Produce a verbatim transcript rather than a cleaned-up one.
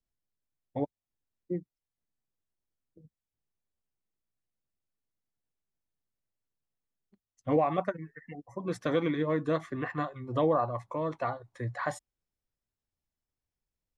هو هو عامة احنا المفروض نستغل الاي اي ده في ان احنا ندور على افكار تع- تحسن